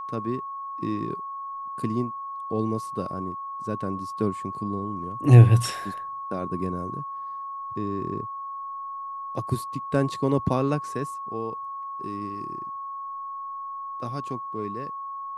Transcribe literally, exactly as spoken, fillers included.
tabii e, clean olması da hani zaten distortion kullanılmıyor. Evet. Distortion'larda genelde. E, Akustikten çıkan o parlak ses o e, daha çok böyle